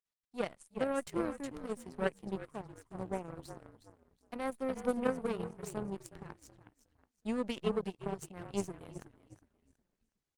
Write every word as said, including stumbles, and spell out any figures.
Yes, there are two or three places where it can be crossed on the waters, and as there has been no rain for some weeks past, you will be able to cross now easily enough.